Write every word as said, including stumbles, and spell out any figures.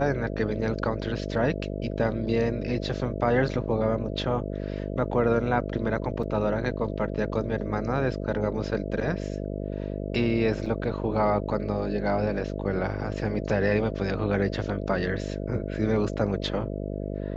en la que venía el Counter-Strike, y también Age of Empires lo jugaba mucho. Me acuerdo en la primera computadora que compartía con mi hermana, descargamos el tres y es lo que jugaba cuando llegaba de la escuela. Hacía mi tarea y me podía jugar Age of Empires. Sí, me gusta mucho.